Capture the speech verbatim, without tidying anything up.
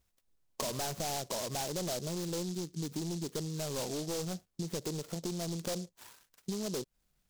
có mạng xa có mạng internet nó lên thì mình chỉ mình chỉ cần gõ Google thôi, mình sẽ tìm được thông tin nào mình cần. Nhưng mà để